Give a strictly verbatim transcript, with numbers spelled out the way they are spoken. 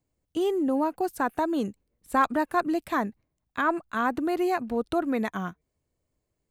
ᱤᱧ ᱱᱚᱶᱟ ᱠᱚ ᱥᱟᱛᱟᱢ ᱤᱧ ᱥᱟᱵ ᱨᱟᱠᱟᱵ ᱞᱮᱠᱷᱟᱱ ᱟᱢ ᱟᱫ ᱢᱮ ᱨᱮᱭᱟᱜ ᱵᱚᱛᱚᱨ ᱢᱮᱱᱟᱜᱼᱟ ᱾